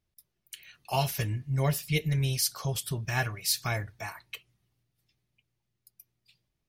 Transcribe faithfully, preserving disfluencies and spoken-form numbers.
Often, North Vietnamese coastal batteries fired back.